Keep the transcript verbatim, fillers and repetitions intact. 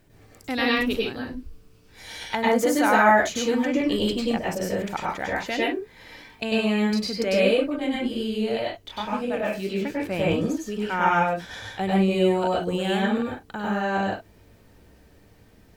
And, and I'm, I'm Caitlin. Caitlin. And, and this, this is our two hundred eighteenth episode of Talk Direction. And today we're going to be talking about a few different things. We have a new Liam uh,